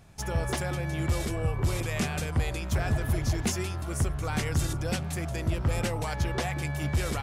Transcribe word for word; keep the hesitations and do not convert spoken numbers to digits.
Starts telling you to walk without him, and he tries to fix your teeth with some pliers and duct tape. Then you better watch your back and keep your